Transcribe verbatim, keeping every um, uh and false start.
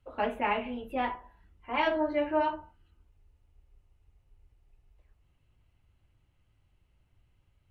合起来是一千。还有同学说，